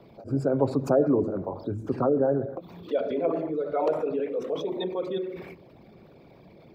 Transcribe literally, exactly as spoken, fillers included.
Das ist einfach so zeitlos einfach. Das ist total geil. Ja, den habe ich, wie gesagt, damals dann direkt aus Washington importiert.